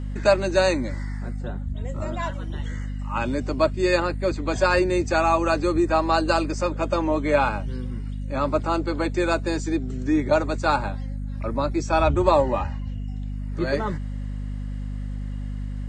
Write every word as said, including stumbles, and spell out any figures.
करने जाएंगे। अच्छा, नहीं तो बाकी यहाँ कुछ बचा ही नहीं, चारा उरा जो भी था माल जाल के सब खत्म हो गया है। यहाँ बथान पे बैठे रहते हैं, सिर्फ घर बचा है और बाकी सारा डूबा हुआ है। तो